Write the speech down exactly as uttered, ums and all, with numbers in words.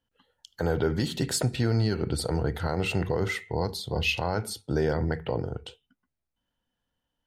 Einer der wichtigsten Pioniere des amerikanischen Golfsports war Charles Blair Macdonald.